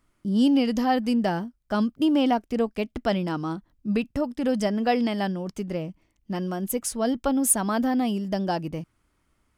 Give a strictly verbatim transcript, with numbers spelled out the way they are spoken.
ಈ ನಿರ್ಧಾರದಿಂದ ಕಂಪ್ನಿ ಮೇಲಾಗ್ತಿರೋ ಕೆಟ್ಟ್ ಪರಿಣಾಮ, ಬಿಟ್ಹೋಗ್ತಿರೋ ಜನ್ಗಳ್ನೆಲ್ಲ ನೋಡ್ತಿದ್ರೆ ನನ್ ಮನ್ಸಿಗ್ ಸ್ವಲ್ಪನೂ ಸಮಾಧಾನ ಇಲ್ದಂಗಾಗಿದೆ.